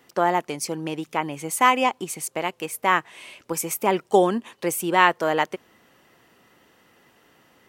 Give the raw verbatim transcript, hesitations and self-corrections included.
toda la atención médica necesaria y se espera que esta, pues este halcón reciba toda la atención